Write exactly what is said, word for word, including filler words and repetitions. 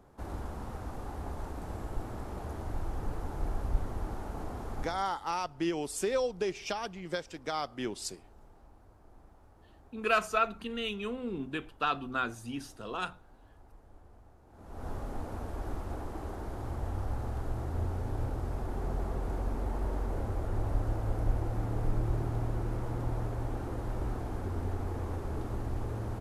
A, B ou C ou deixar de investigar a B ou C? Engraçado que nenhum deputado nazista lá